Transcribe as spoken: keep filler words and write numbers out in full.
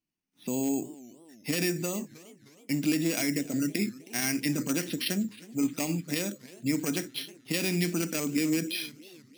So here is the IntelliJ IDEA community, and in the project section will come here new project. Here in new project I'll give it